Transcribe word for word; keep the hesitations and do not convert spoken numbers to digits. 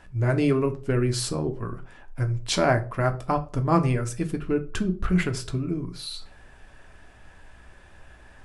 Nanny looked very sober, and Jack grabbed up the money as if it were too precious to lose.